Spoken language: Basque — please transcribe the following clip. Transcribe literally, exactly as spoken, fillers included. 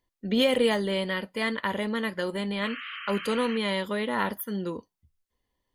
Bi herrialdeen artean harremanak daudenean autonomia egoera hartzen du.